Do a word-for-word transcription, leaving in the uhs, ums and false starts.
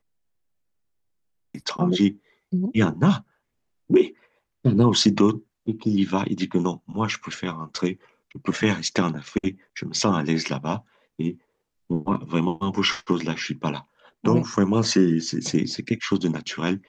étrangers. Mm-hmm. Il y en a, mais il y en a aussi d'autres. Et qu'il y va, il dit que non, moi je préfère rentrer, je préfère rester en Afrique, je me sens à l'aise là-bas. Et moi, vraiment, vos choses-là, je ne suis pas là. Donc, oui. vraiment, c'est, c'est, c'est, c'est quelque chose de naturel.